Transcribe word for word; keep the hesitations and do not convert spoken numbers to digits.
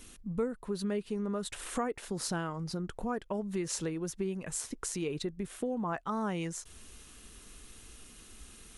Burke was making the most frightful sounds and quite obviously was being asphyxiated before my eyes.